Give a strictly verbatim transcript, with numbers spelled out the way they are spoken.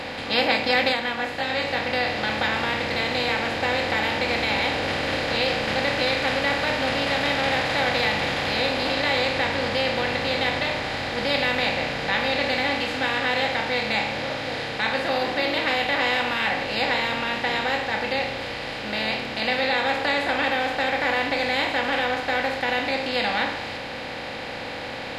ඒ හැකියාවට යන අවස්ථාවෙත් අපිට මම පාමාට කියන්නේ ඒ අවස්ථාවේ කරන්ට් එක නැහැ. ඒ උඩට තේ කඳුලක්වත් නොදී තමයි මම රස්තාවට යන්නේ. ඒ ගිහිල්ලා ඒත් අපි උදේ බොන්න තියෙන අපිට උදේ නවයට. නවයට දෙනවා කිසිම ආහාරයක් අපේ නැහැ. අපි සෝප් වෙන්නේ හයට හයමාරට. ඒ හයමාරට ආවත් අපිට මේ එන වෙල අවස්ථාවේ සමහර අවස්ථාවකට කරන්ට් එක නැහැ. සමහර අවස්ථාවකට කරන්ට් එක තියෙනවා.